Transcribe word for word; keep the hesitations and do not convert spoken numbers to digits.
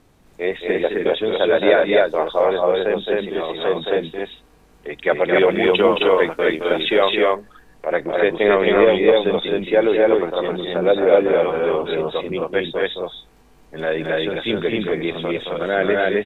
es eh, la situación salarial de trabajadores docentes y no docentes, eh, que ha perdido mucho respecto a la inflación. Para que ustedes tengan una idea, un docente inicial o ya lo que está haciendo un salario de doscientos mil pesos en la dedicación simple, que son diez horas semanales,